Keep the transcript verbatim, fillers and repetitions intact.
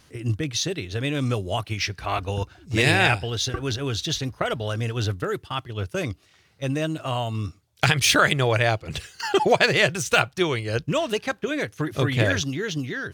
in big cities. I mean, in Milwaukee, Chicago, Minneapolis. Yeah. It was it was just incredible. I mean, it was a very popular thing. And then um, I'm sure I know what happened. Why they had to stop doing it. No, they kept doing it for, for okay. years and years and years.